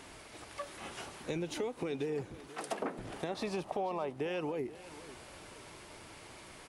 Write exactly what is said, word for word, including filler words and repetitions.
And the truck went dead. Now she's just pouring like dead weight.